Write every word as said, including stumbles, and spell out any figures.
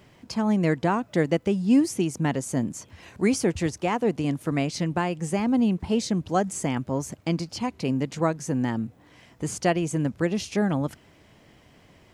telling their doctor that they use these medicines. Researchers gathered the information by examining patient blood samples and detecting the drugs in them. The study's in the British Journal of